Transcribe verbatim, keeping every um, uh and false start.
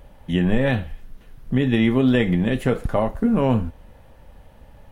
ned. Vi driver og legger ned kjøttkaken, og